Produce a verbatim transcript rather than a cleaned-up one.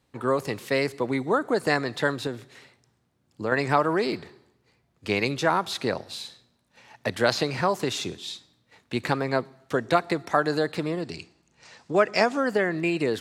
growth in faith, but we work with them in terms of learning how to read, gaining job skills, addressing health issues, becoming a productive part of their community. Whatever their need is,